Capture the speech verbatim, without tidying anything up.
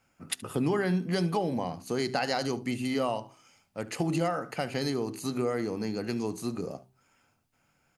很多人认购嘛，所以大家就必须要呃抽签儿，看谁的有资格儿有那个认购资格。